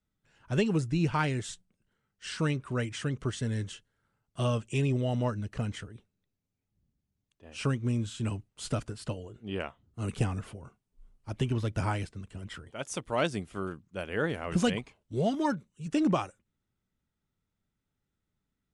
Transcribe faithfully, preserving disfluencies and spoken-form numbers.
I think it was the highest shrink rate, shrink percentage of any Walmart in the country. Dang. Shrink means, you know, stuff that's stolen. Yeah. Unaccounted for. I think it was like the highest in the country. That's surprising for that area, I would think. Like Walmart, you think about it.